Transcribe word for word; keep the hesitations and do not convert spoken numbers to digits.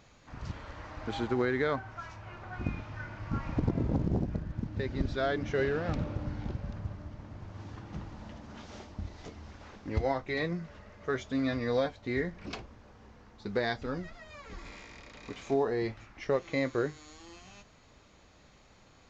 This is the way to go. Take you inside and show you around. You walk in, first thing on your left here is the bathroom, which for a truck camper